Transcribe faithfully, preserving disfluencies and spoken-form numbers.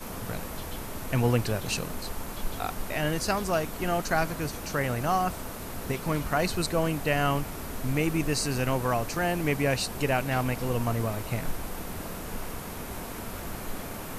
Right. And we'll link to that in the show notes. Uh, and it sounds like, you know, traffic is trailing off. Bitcoin price was going down. Maybe this is an overall trend. Maybe I should get out now and make a little money while I can.